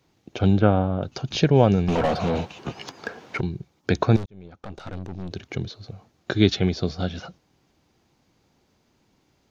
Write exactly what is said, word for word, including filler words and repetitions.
전자 터치로 하는 거라서 좀 메커니즘이 약간 다른 부분들이 좀 있어서 그게 재밌어서 사실 사,